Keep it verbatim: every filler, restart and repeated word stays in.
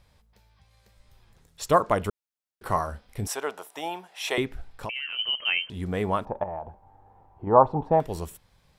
Start by driving your car. Consider the theme, shape, color you may want to add. Here are some samples of